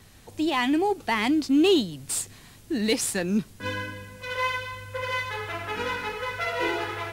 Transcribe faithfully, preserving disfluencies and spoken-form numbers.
what the animal band needs. Listen.